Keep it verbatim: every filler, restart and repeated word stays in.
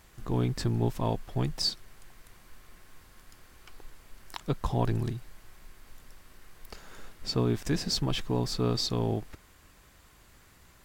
going to move our points accordingly. So if this is much closer, so